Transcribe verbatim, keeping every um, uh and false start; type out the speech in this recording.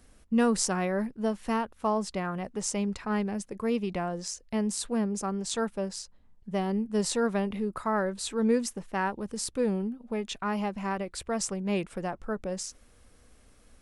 No, sire, the fat falls down at the same time as the gravy does, and swims on the surface. Then the servant who carves removes the fat with a spoon, which I have had expressly made for that purpose.